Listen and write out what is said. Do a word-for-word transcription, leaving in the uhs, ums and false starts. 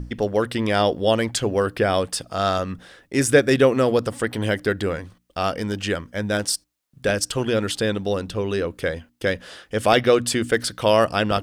people working out, wanting to work out, um, is that they don't know what the freaking heck they're doing uh, in the gym. And that's that's totally understandable and totally okay. Okay. If I go to fix a car, I'm not